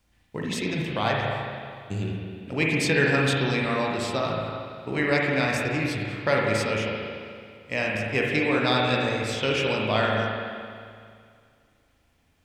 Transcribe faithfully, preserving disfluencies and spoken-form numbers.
Where do you see them thriving? Mm-hmm. We considered homeschooling our oldest son, but we recognized that he's incredibly social. And if he were not in a social environment,